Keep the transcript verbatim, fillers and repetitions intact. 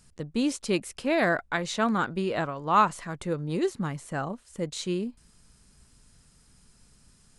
"The beast takes care I shall not be at a loss how to amuse myself," said she.